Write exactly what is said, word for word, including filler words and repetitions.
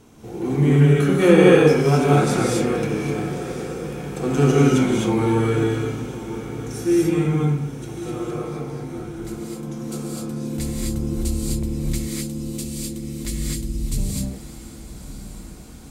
의미를 크게 부여하지 않지만 던져주는 정도의 쓰임은